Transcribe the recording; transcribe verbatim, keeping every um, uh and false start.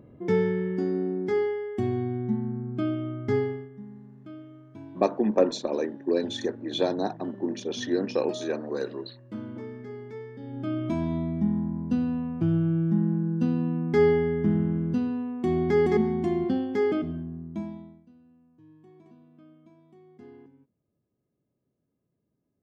Va compensar la influència pisana amb concessions als genovesos.